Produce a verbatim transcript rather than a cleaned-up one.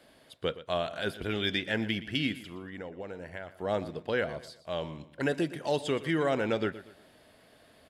but uh, as potentially the M V P through, you know, one and a half rounds of the playoffs. Um, and I think also if he were on another